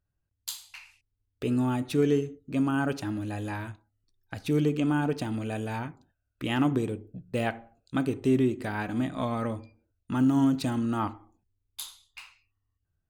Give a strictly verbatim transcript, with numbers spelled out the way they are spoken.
Piingo acholi gimaro camo lala acholi gimaro camo lala pien obedo dek ma kitedo i kare me oro ma nongo cam nok.